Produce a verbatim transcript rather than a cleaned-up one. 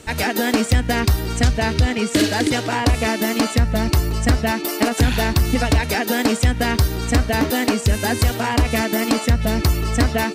Que a Dani senta, senta, Dani senta, separa que a Dani senta, senta, ela senta, devagar que a Dani senta, senta, Dani senta, separa que a Dani senta, senta.